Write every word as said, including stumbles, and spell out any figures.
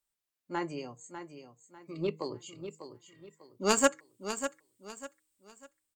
Надеялся, надеялся, не получилось, не получилось, не получилось. Глаза, глаза, глаза, глаза.